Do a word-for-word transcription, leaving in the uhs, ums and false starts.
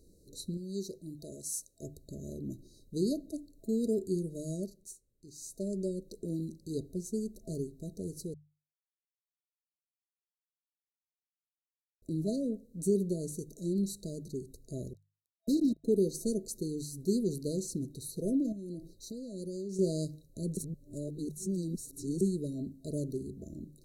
Smaiža un tās apkaime. Vieta, kuru ir vērts izstaigāt un iepazīt arī pateicot. Un vēl dzirdēsiet Annu Skaidrītu Karu. Viņa, kur ir sarakstījusi divus desmitus romānu, šajā reizē atzīmēs dzīvām radībām.